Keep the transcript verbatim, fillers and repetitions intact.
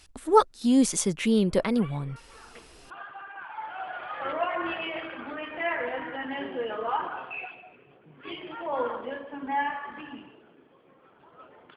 Of what use is a dream to anyone? Venezuela, people just come back to be.